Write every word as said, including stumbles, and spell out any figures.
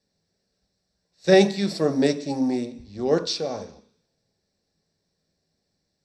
Thank you for making me your child.